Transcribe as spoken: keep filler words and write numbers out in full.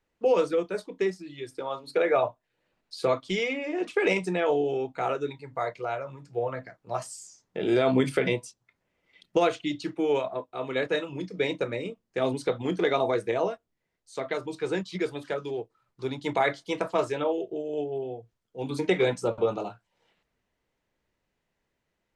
Boas, eu até escutei esses dias, tem umas músicas legais. Só que é diferente, né? O cara do Linkin Park lá era muito bom, né, cara? Nossa, ele é muito diferente. Lógico que, tipo, a, a mulher tá indo muito bem também. Tem umas músicas muito legais na voz dela. Só que as músicas antigas, mas que era do, do Linkin Park, quem tá fazendo é o, o, um dos integrantes da banda lá.